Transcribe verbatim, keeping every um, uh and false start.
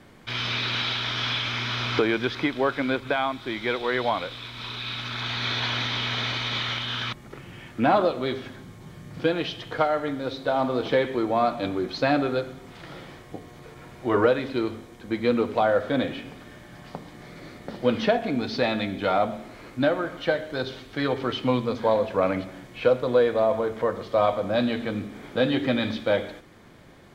So you'll just keep working this down till you get it where you want it. Now that we've finished carving this down to the shape we want and we've sanded it, we're ready to, to begin to apply our finish. When checking the sanding job, never check this feel for smoothness while it's running. Shut the lathe off, wait for it to stop, and then you can, then you can inspect